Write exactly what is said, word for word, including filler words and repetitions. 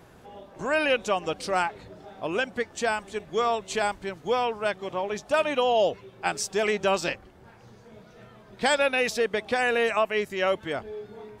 Brilliant on the track. Olympic champion, world champion, world record holder. He's done it all, and still he does it. Kenenisa Bekele of Ethiopia.